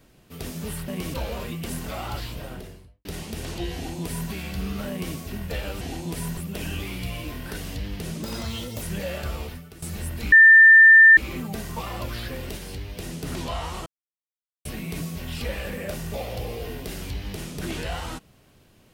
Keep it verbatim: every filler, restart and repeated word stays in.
Пустой и страшно, пустынный, безвкусный лик. След звезды и упавший глаз и черепов.